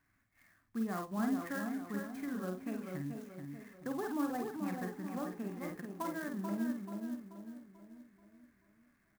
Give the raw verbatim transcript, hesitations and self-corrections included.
We are one church with two locations. The Whitmore Lake campus is located at the corner of Main